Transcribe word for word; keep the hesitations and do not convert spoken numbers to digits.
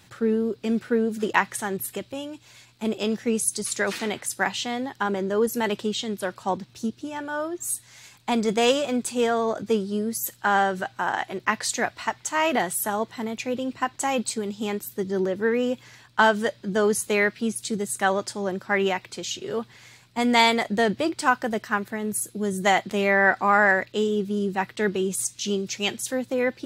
prove, improve the exon skipping and increase dystrophin expression. Um, and those medications are called P P M Os. And they entail the use of uh, an extra peptide, a cell-penetrating peptide, to enhance the delivery of those therapies to the skeletal and cardiac tissue. And then the big talk of the conference was that there are A A V vector-based gene transfer therapies